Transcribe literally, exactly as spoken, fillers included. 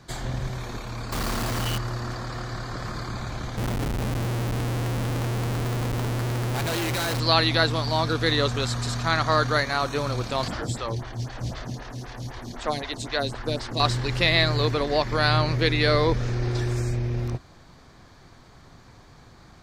I know you guys, a lot of you guys want longer videos, but it's just kind of hard right now doing it with dumpsters, so trying to get you guys the best possibly can, a little bit of walk around video.